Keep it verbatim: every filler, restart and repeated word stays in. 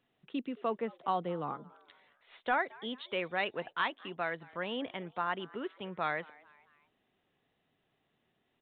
keep you focused all day long. Start each day right with I Q Bar's brain and body boosting bars